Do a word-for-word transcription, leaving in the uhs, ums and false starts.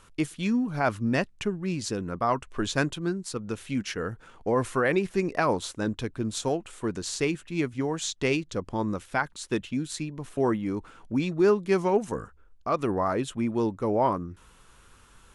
If you have met to reason about presentiments of the future, or for anything else than to consult for the safety of your state upon the facts that you see before you, we will give over, otherwise we will go on.